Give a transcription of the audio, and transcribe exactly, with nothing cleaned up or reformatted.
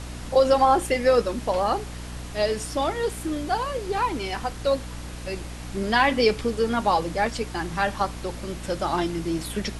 O zaman seviyordum falan. Ee, sonrasında yani hot dog e, nerede yapıldığına bağlı. Gerçekten her hot dog'un tadı aynı değil. Sucuk